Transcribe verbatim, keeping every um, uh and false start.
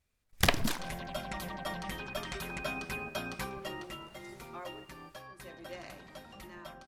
Our every day. Now